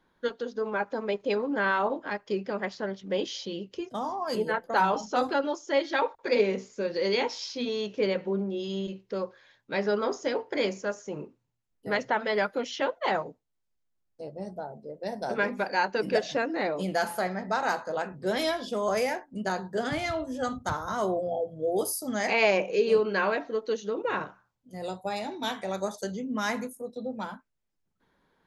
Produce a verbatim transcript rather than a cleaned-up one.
Frutos do Mar também tem o Nau, aqui, que é um restaurante bem chique, em Olha, Natal, só que pronto. eu não sei já o preço. Ele é chique, ele é bonito, mas eu não sei o preço, assim. Mas É, tá melhor que o Chanel. é verdade, é É verdade. mais barato que o Ainda, Chanel. ainda sai mais barato. Ela ganha a joia, ainda ganha o jantar ou um almoço, né? É, e o Nau é Frutos do Mar. Ela vai amar, que ela gosta demais de fruto do mar.